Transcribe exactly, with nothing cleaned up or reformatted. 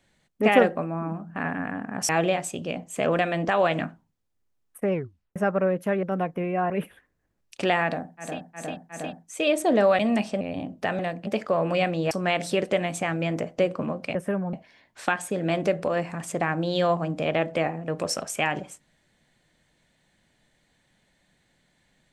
De Claro, hecho, como a, a sable, así que seguramente está bueno. sí, es aprovechar y tanta actividad arriba. Claro, claro, claro, claro. Sí, eso es lo bueno de gente que también lo que es como muy amiga, sumergirte en ese ambiente, este como que Hacer un montón. fácilmente puedes hacer amigos o integrarte a grupos sociales.